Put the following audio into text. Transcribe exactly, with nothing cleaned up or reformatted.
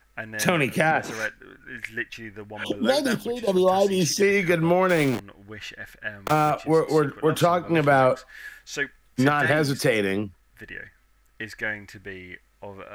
And then Tony Cash is literally the one below ninety-three W I B C. Good morning. On Wish F M. Uh, we're we're we're talking about so not hesitating. Video is going to be of.